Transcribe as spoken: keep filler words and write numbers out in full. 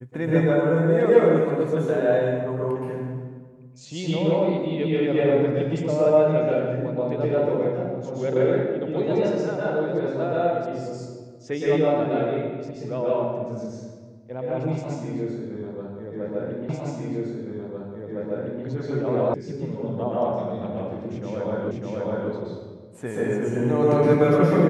treinta Sí, ¿no? Y, y, y, y de repente el tipo estaba cuando te la torreta, su R, y no podías hacer nada, no podías matar, quizás se iba a nadie y se jugaba. Entonces, era muy fastidioso, de verdad, de verdad, muy fastidioso, de verdad, de verdad. Yo creo que se jugaba, ese tipo no jugaba también, aparte de los chavales, los chavales. Sí, sí, sí. No, no, de verdad.